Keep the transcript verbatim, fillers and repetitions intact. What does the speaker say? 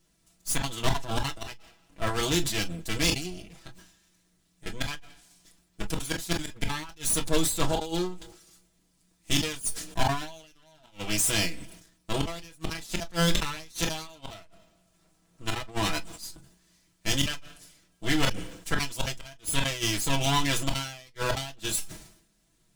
Sounds an awful lot like a religion to me. Isn't that the position that God is supposed to hold? He is our all in all, we sing. The Lord is my shepherd, I shall what? Not want. And yet, we would translate that to say, so long as my garage is